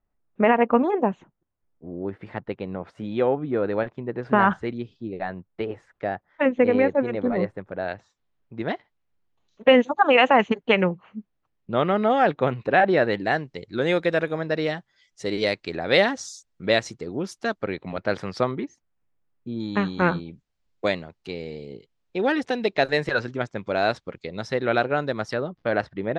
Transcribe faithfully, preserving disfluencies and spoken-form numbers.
¿Me la recomiendas? Uy, fíjate que no, sí, obvio, The Walking Dead es una Ah, serie gigantesca, pensé que me eh, ibas a decir tiene que no. varias temporadas. Dime. Pensé que me ibas a decir que no. No, no, no, al contrario, adelante. Lo único que te recomendaría sería que la veas, veas si te gusta, porque como tal son zombies. Ajá. Y bueno, que igual está en decadencia las últimas temporadas, porque no sé, lo alargaron demasiado, pero las primeras